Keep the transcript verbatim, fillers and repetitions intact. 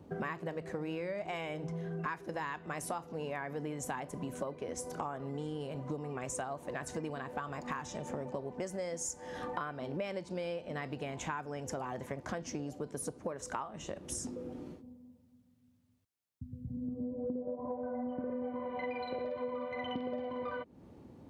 my academic career, and after that, my sophomore year, I really decided to be focused on me and grooming myself, and that's really when I found my passion for global business um, and management, and I began traveling to a lot of different countries with the support of scholarships.